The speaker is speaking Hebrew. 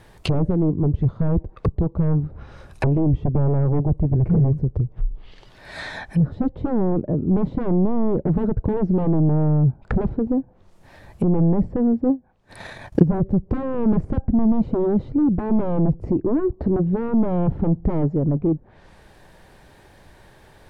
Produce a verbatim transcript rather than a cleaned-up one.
כי אז אני ממשיכה את אותו קו אלים שבא להרוג אותי ולכנס אותי. אני חושבת שמה שאני עוברת כל הזמן עם הקלף הזה, עם המסר הזה, זה את אותו מסע פנימי שיש לי בין המציאות לבין הפנטזיה, נגיד.